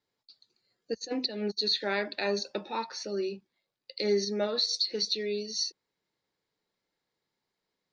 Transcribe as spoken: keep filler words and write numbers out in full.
The symptoms described as apoplexy in most histories are not true.